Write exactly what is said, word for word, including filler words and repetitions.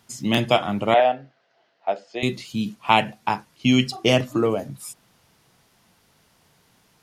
His mentor Andrian has said he had a huge influence.